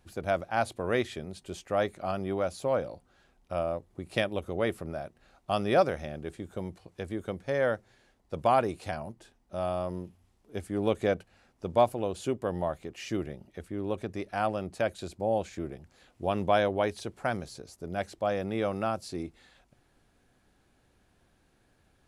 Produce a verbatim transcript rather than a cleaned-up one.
that have aspirations to strike on U S soil. Uh, we can't look away from that. On the other hand, if you, comp if you compare the body count, um, if you look at the Buffalo supermarket shooting, if you look at the Allen, Texas mall shooting, one by a white supremacist, the next by a neo-Nazi,